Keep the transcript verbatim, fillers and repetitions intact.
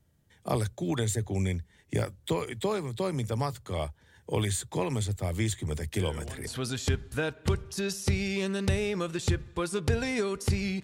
alle kuuden sekunnin ja to, to, toimintamatkaa olisi kolmesataaviisikymmentä kilometriä.